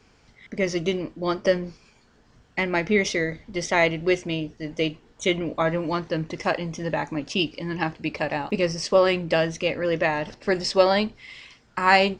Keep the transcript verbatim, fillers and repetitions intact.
because I didn't want them, and my piercer decided with me that they didn't, I didn't want them to cut into the back of my cheek and then have to be cut out, because the swelling does get really bad. For the swelling, I